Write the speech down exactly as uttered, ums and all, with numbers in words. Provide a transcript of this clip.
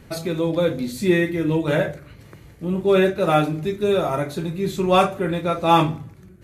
के लोग हैं, बीसीए के लोग हैं, उनको एक राजनीतिक आरक्षण की शुरुआत करने का काम